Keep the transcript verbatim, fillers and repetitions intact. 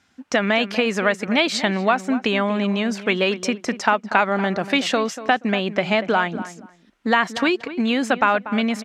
The May case resignation wasn't the only news related to top government officials that made the headlines. Last week, news about Minister